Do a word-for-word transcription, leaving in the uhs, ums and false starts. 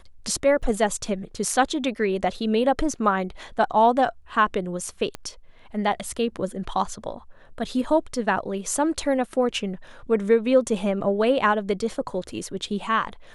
Despair possessed him to such a degree that he made up his mind that all that happened was fate, and that escape was impossible. But he hoped devoutly some turn of fortune would reveal to him a way out of the difficulties which he had,